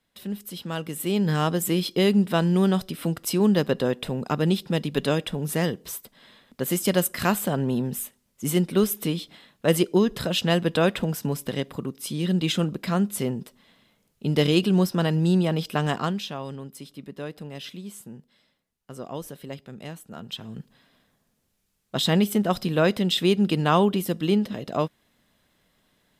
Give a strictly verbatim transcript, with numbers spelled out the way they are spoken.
fünfzig Mal gesehen habe, sehe ich irgendwann nur noch die Funktion der Bedeutung, aber nicht mehr die Bedeutung selbst. Das ist ja das Krasse an Memes. Sie sind lustig, weil sie ultraschnell Bedeutungsmuster reproduzieren, die schon bekannt sind. In der Regel muss man ein Meme ja nicht lange anschauen und sich die Bedeutung erschließen. Also außer vielleicht beim ersten Anschauen. Wahrscheinlich sind auch die Leute in Schweden genau dieser Blindheit auf.